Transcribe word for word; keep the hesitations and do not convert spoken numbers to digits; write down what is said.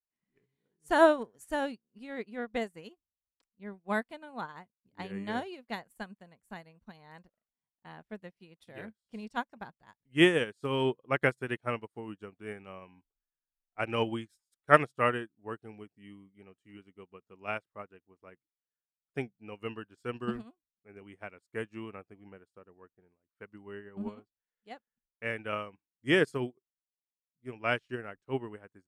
So, so you're you're busy. You're working a lot. Yeah, I know yeah. you've got something exciting planned uh, for the future. Yes. Can you talk about that? Yeah. So, like I said, it kind of before we jumped in, um, I know we kind of started working with you, you know, two years ago, but the last project was like, I think November, December, mm-hmm. and then we had a schedule, and I think we might have started working in like February. It mm-hmm. was. Yep. And um, yeah, so you know, last year in October we had this